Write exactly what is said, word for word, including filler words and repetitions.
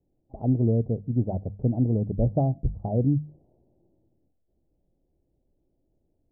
Andere Leute, wie gesagt, das können andere Leute besser beschreiben.